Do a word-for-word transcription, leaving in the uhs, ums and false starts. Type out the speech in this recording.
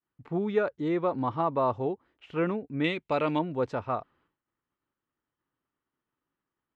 ಭೂಯ ಏವ ಮಹಾಬಾಹೋ ಶೃಣು ಮೇ ಪರಮಂ ವಚಃ।